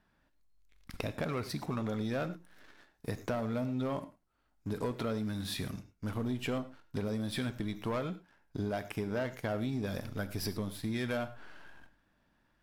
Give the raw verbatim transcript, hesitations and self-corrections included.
Que acá el versículo en realidad está hablando de otra dimensión, mejor dicho, de la dimensión espiritual, la que da cabida, la que se considera